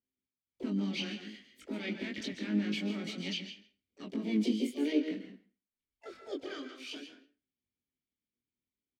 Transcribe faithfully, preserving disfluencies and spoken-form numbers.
To może, skoro i tak czekamy, aż urośniesz, opowiem ci historyjkę. O, proszę.